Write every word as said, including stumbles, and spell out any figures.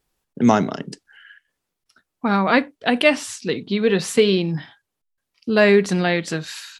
in my mind. Wow, I, I guess, Luke, you would have seen loads and loads of